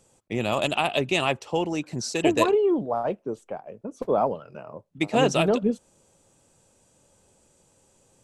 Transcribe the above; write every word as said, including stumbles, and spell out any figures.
You know, and I, again, I've totally considered well, that. Why do you like this guy? That's what I want to know. Because I, mean, I know his